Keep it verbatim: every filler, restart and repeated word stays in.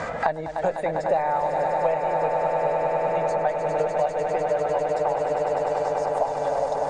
And he put things down where he would need to make them look like they've been there a long time.